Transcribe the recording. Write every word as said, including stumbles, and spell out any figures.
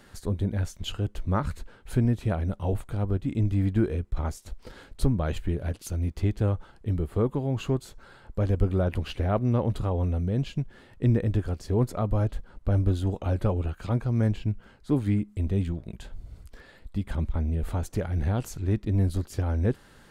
und den ersten Schritt macht, findet hier eine Aufgabe, die individuell passt. Zum Beispiel als Sanitäter im Bevölkerungsschutz, bei der Begleitung sterbender und trauernder Menschen, in der Integrationsarbeit, beim Besuch alter oder kranker Menschen sowie in der Jugend. Die Kampagne Fasst dir ein Herz lädt in den sozialen Netzen